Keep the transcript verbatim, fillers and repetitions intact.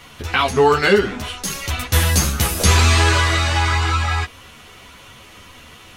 Outdoor news.